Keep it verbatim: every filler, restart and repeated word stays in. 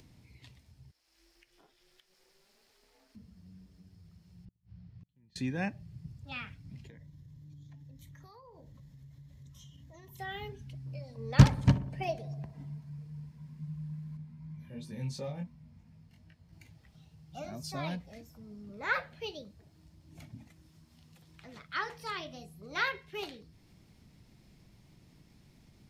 See that? Yeah. Okay. It's cool. Inside is not pretty. There's the inside. Inside outside is not pretty. And the outside is not pretty.